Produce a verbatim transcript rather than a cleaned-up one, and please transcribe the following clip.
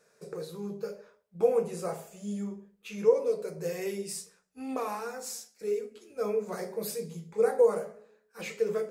Depois luta, bom desafio, tirou nota dez, mas creio que não vai conseguir por agora. Acho que ele vai